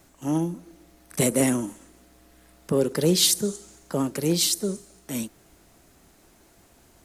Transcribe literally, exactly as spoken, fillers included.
Um Dedéu. Por Cristo, com Cristo, em